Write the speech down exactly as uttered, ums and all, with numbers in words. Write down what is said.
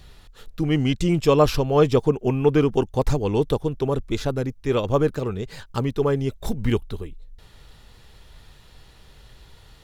তুমি মিটিং চলার সময় যখন অন্যদের ওপর কথা বলো, তখন তোমার পেশাদারিত্বের অভাবের কারণে আমি তোমায় নিয়ে খুব বিরক্ত হই।